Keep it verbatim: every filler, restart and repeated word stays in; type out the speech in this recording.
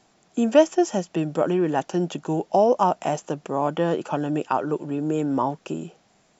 investors have been broadly reluctant to go all out as the broader economic outlook remains murky